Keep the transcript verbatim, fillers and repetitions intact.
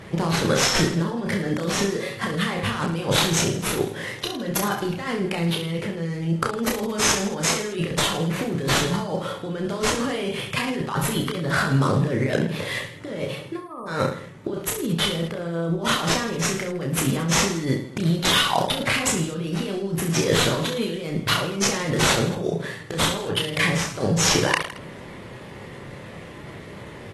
遇到什么事，然后我们可能都是很害怕没有事情做。就我们只要一旦感觉可能工作或生活陷入一个重复的时候，我们都是会开始把自己变得很忙的人。对，那我自己觉得我好像也是跟文子一样是低潮，就开始有点厌恶自己的时候，就是有点讨厌现在的生活的时候，我就会开始动起来。